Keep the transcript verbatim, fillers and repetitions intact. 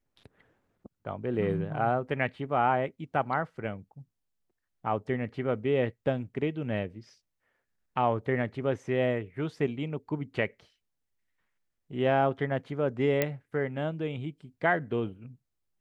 Então, beleza. A Hum, alternativa A é Itamar Franco. A alternativa B é Tancredo Neves. A alternativa C é Juscelino Kubitschek. E a alternativa D é Fernando Henrique Cardoso.